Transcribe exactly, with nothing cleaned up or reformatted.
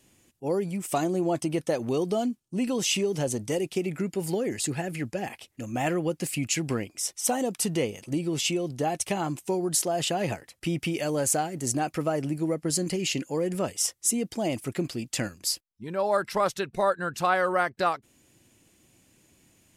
Or you finally want to get that will done? Legal Shield has a dedicated group of lawyers who have your back, no matter what the future brings. Sign up today at LegalShield.com forward slash iHeart. P P L S I does not provide legal representation or advice. See a plan for complete terms. You know our trusted partner, Tire Rack dot com.